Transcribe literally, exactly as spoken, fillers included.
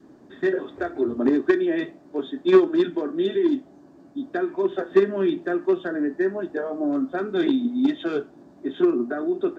cero obstáculos. María Eugenia es positivo mil por mil y, y tal cosa hacemos y tal cosa le metemos y ya vamos avanzando y, y eso, eso da gusto